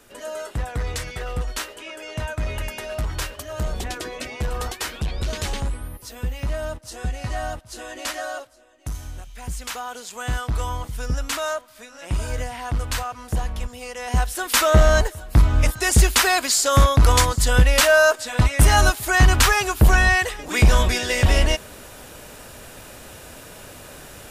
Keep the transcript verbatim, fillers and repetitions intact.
Love that radio, give me that radio. Love that radio, love. Turn it up, turn it up, turn it up. Now passing bottles round, gon' fill them up. Ain't here to have no problems, I came here to have some fun. If this your favorite song, gon' turn it up. Tell a friend to bring a friend. We gon' be living it.